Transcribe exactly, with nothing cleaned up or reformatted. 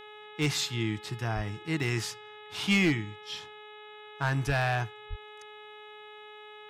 issue today. It is huge. And uh,